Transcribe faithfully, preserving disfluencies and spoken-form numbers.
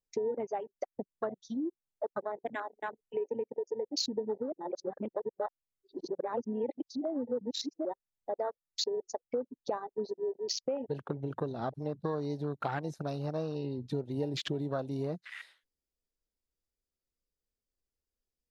four as I ऊपर की भगवान का नाम नाम लेते लेते लेते लेते शुद्ध हो गए नाले में बहुत युवराज मेरे किया वो मुश्किल दादा सोच सकते हो कि क्या गुजरे उस पे। बिल्कुल बिल्कुल, आपने तो ये जो कहानी सुनाई है ना, ये जो रियल स्टोरी वाली है,